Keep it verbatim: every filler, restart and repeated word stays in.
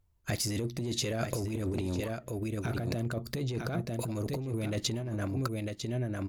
akizire kutegyekera obwire buringwa akatandika kutegyeka omu rukumi rwenda kinaana na